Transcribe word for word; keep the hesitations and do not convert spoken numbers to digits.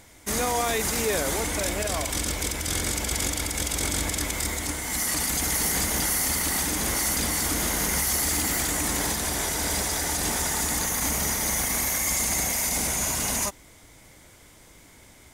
No idea. What the hell?